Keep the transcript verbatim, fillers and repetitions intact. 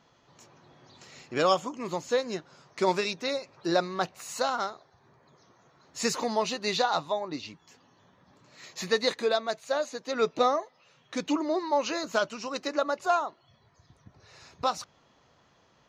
Et bien alors Rav Kook nous enseigne qu'en vérité, la matzah, c'est ce qu'on mangeait déjà avant l'Égypte. C'est-à-dire que la matzah, c'était le pain que tout le monde mangeait. Ça a toujours été de la matzah. Parce